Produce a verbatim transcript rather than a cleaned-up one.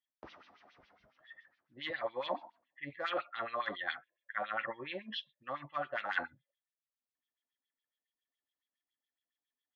Dia bo, fica'l en l'olla, que de roïns no en faltaran.